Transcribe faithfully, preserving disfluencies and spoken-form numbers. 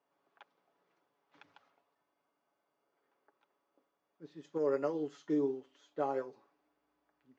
This is for an old school style